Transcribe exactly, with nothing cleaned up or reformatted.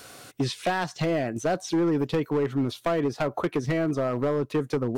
He's fast hands. That's really the takeaway from this fight, is how quick his hands are relative to the